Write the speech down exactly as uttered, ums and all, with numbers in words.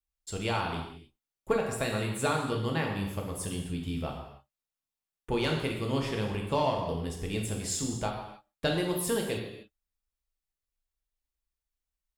sensoriali. Quella che stai analizzando non è un'informazione intuitiva. Puoi anche riconoscere un ricordo, un'esperienza vissuta, dall'emozione che